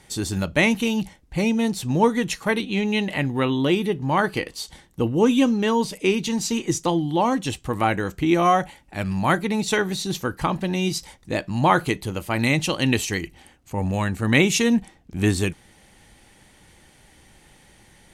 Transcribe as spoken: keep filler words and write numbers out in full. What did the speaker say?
in the banking, payments, mortgage, credit union, and related markets. The William Mills Agency is the largest provider of P R and marketing services for companies that market to the financial industry. For more information, visit